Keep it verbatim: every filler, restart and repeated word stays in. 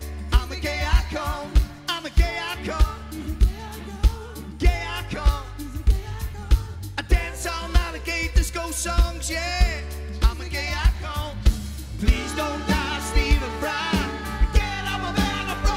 I'm a gay icon. I'm a gay icon. Gay icon. I dance all night, I gay disco songs, yeah. I'm a gay icon. Please don't die, Stephen Fry.